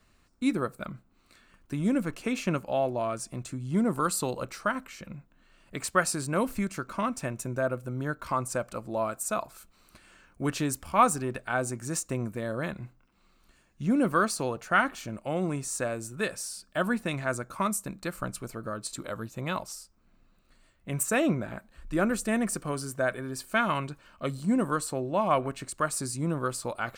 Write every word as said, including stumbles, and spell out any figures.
Either of them. The unification of all laws into universal attraction expresses no future content in that of the mere concept of law itself, which is posited as existing therein. Universal attraction only says this: everything has a constant difference with regards to everything else. In saying that, the understanding supposes that it is found a universal law which expresses universal